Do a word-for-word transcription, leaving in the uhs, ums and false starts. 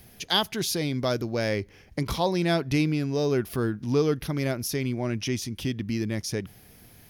After saying, by the way, and calling out Damian Lillard for Lillard coming out and saying he wanted Jason Kidd to be the next head.